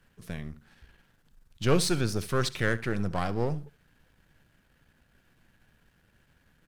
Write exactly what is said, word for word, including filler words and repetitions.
thing. Joseph is the first character in the Bible